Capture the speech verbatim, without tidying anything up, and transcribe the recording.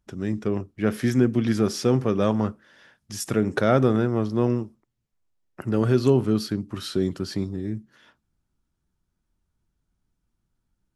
Também, então, já fiz nebulização para dar uma destrancada, né? Mas não, não resolveu cem por cento assim.